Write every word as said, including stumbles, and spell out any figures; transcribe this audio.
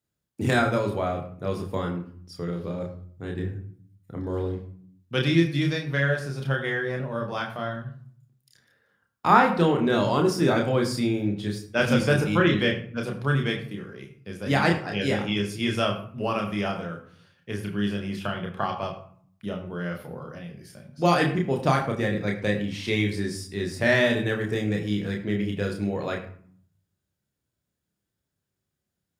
Yeah, that was wild. That was a fun sort of uh, idea. A Merling. But do you do you think Varys is a Targaryen or a Blackfyre? I don't know. Honestly, I've always seen just that's a that's a pretty big that's a pretty big theory. Is that yeah, he, I, I, is yeah. That he is he is a one of the other is the reason he's trying to prop up young Griff or any of these things. Well, and people have talked about the idea like that he shaves his his head and everything, that he like maybe he does more like